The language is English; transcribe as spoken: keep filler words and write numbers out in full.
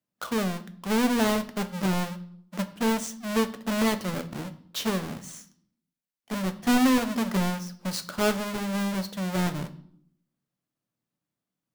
cloak grew light of blue, the place looked unutterably cheerless, and the thunder of the guns was causing the windows to rattle.